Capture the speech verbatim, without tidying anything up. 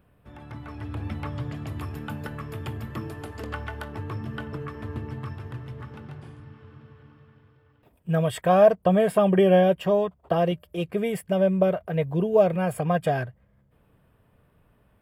નમસ્કાર, તમે સાંભળી રહ્યા છો તારીખ એકવીસ નવેમ્બર અને ગુરુવારના સમાચાર.